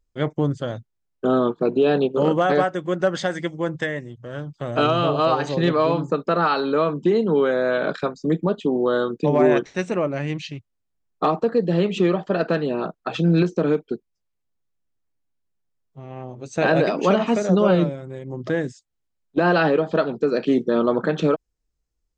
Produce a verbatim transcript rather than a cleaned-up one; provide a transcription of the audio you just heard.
جاب جون فعلا. اه فدي يعني هو بقى حاجة. بعد الجون ده مش عايز يجيب جون تاني، فاهم؟ فاللي اه هو اه خلاص هو عشان جاب يبقى هو جون. مسيطرها على اللي هو ميتين و500 ماتش و200 هو جول. هيعتزل ولا هيمشي؟ اعتقد هيمشي يروح فرقة تانية عشان ليستر هبطت. اه بس انا اكيد مش وانا هيروح حاسس فرقة ان هو هي... بقى يعني ممتاز. لا لا هيروح فرقة ممتاز اكيد، يعني لو ما كانش هيروح